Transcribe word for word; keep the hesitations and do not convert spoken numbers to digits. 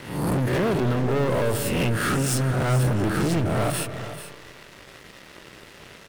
compare the number of increasing path and decreasing path.